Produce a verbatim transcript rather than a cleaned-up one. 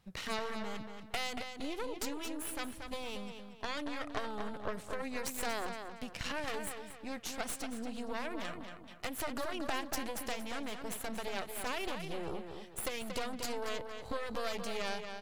empowerment, and even doing something on your own or for yourself because you're trusting who you are now. And so going back to this dynamic with somebody outside of you saying, don't do it, horrible idea,